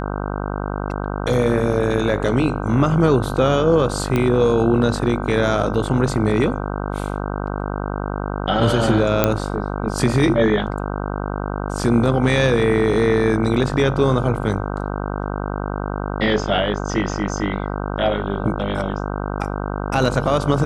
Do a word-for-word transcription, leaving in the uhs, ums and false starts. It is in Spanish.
Eh, la que a mí más me ha gustado ha sido una serie que era Dos hombres y medio. No sé si Ah, las... es, es Sí, una sí. comedia. Sí, una comedia de... En inglés sería Two and a Half Men. Esa es, sí, sí, sí. Claro, yo también la he visto. ¿Ah, las acabas más